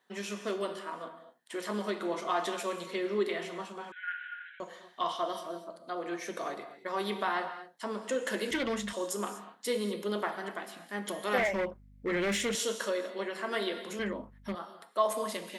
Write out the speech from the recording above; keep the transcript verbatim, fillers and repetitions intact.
就是会问他们，就是他们会跟我说啊，这个时候你可以入一点什么什么什么。说哦，好的好的好的，那我就去搞一点。然后一般他们就肯定这个东西投资嘛，建议你不能百分之百听，但总的来说我觉得是是可以的。我觉得他们也不是那种很高风险偏